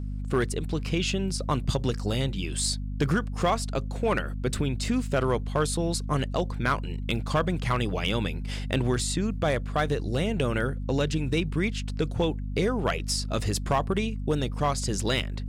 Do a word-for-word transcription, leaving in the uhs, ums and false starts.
for its implications on public land use. The group crossed a corner between two federal parcels on Elk Mountain in Carbon County, Wyoming, and were sued by a private landowner alleging they breached the, quote, air rights of his property when they crossed his land.